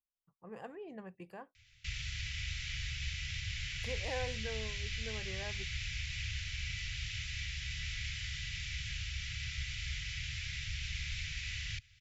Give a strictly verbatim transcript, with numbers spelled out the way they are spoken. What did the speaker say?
A mí, a mí no me pica. ¿Qué? Ay, no, es una variedad de...